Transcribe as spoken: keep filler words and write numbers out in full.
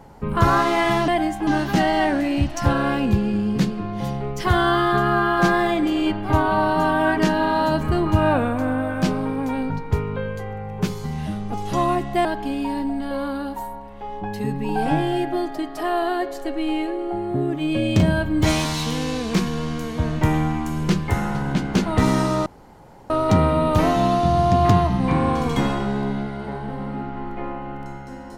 I am Betty Slim, a very tiny, tiny part of the world. A part that's lucky enough to be able to touch the beauty of nature. Oh, oh, oh.